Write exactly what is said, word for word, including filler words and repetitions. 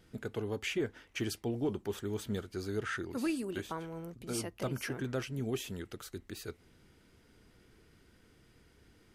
которая вообще через полгода после его смерти завершилась. В июле, по-моему, пятьдесят третьего. Там чуть ли даже не осенью, так сказать, пятьдесят